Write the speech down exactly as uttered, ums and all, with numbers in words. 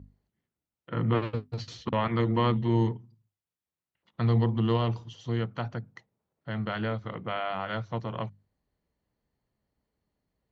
آه، بس وعندك برضه عندك برضه اللي هو الخصوصية بتاعتك، فاهم، بقى عليها بقى عليها خطر أكتر.